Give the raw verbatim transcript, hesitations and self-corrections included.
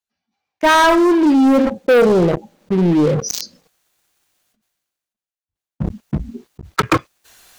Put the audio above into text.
Gawn ni'r bil, plîs.